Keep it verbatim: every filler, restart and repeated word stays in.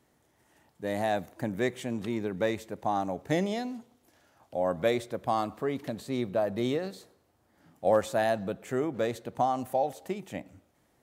They have convictions either based upon opinion or based upon preconceived ideas, or sad but true, based upon false teaching.